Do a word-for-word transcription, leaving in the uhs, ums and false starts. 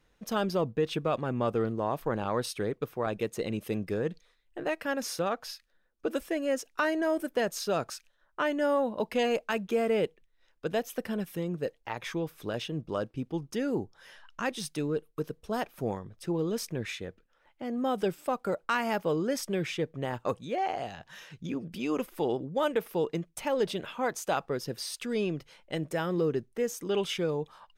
Sometimes I'll bitch about my mother-in-law for an hour straight before I get to anything good, and that kind of sucks. But the thing is, I know that that sucks. I know, okay, I get it. But that's the kind of thing that actual flesh and blood people do. I just do it with a platform to a listenership. And motherfucker, I have a listenership now. Yeah! You beautiful, wonderful, intelligent Heartstoppers have streamed and downloaded this little show